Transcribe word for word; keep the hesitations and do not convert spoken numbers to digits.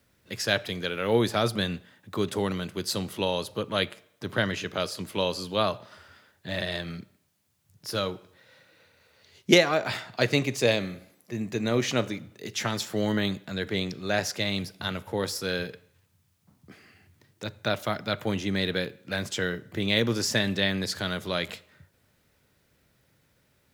accepting that it always has been a good tournament with some flaws, but like the Premiership has some flaws as well. Um, so yeah, I I think it's um the the notion of the it transforming and there being less games, and of course the that that fact that point you made about Leinster being able to send down this kind of like